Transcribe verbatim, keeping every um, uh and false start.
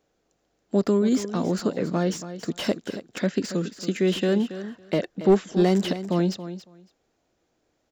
Motorists are also advised to check the traffic situation at both land checkpoints.